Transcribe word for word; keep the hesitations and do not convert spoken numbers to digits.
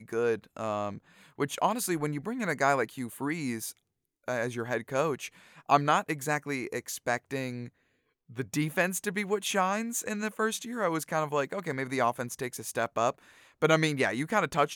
good. Um, which honestly, when you bring in a guy like Hugh Freeze uh, as your head coach, I'm not exactly expecting the defense to be what shines in the first year. I was kind of like, okay, maybe the offense takes a step up. But I mean, yeah, you kind of touched